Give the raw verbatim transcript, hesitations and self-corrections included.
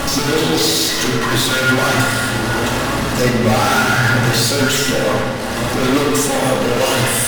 To preserve life. They buy, they search for, they look for the life